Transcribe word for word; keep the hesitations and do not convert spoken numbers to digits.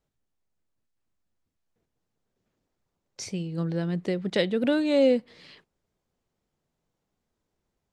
Sí, completamente. Pucha, yo creo que